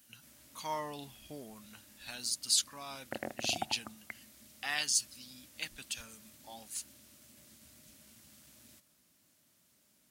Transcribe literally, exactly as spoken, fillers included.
Carl Horn has described Zijin as the epitome of